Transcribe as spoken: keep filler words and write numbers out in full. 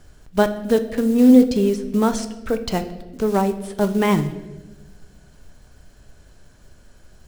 But the communities must protect the rights of man.